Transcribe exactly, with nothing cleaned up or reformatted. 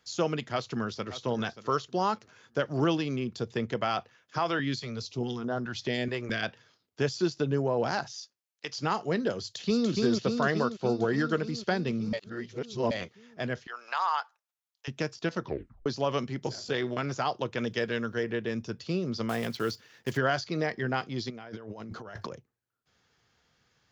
so many customers that are still in that first block that really need to think about how they're using this tool and understanding that this is the new O S. It's not Windows. Teams is the framework for where you're going to be spending. And if you're not, it gets difficult. I always love it when people say, when is Outlook going to get integrated into Teams? And my answer is, if you're asking that, you're not using either one correctly.